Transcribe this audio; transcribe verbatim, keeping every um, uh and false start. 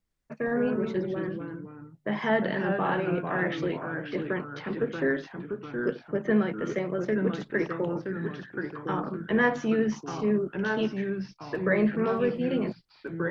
thermy, which is when the head and the body are actually different temperatures within like the same lizard, which is pretty cool. Um, and that's used to keep the brain from overheating and